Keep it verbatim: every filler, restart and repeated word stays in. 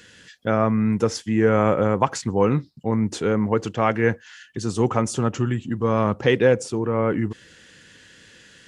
ähm, dass wir äh, wachsen wollen. Und ähm, heutzutage ist es so, kannst du natürlich über Paid Ads oder über